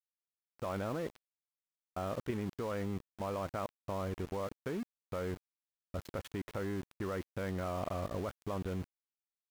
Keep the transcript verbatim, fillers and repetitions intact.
dynamic. Uh, I've been enjoying my life outside of work too, so especially co-curating uh, a West London